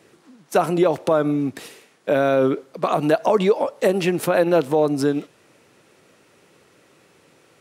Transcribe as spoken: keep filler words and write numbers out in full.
Sachen, die auch beim äh, an der Audio-Engine verändert worden sind.